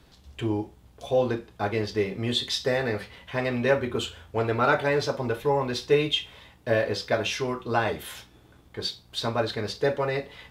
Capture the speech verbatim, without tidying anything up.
to hold it against the music stand and hang him there, because when the maraca ends up on the floor on the stage, uh, it's got a short life, because somebody's going to step on it